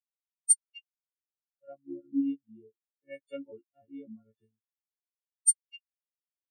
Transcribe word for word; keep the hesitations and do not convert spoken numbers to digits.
Rabuoni dier, eka kod ariyo marateng'.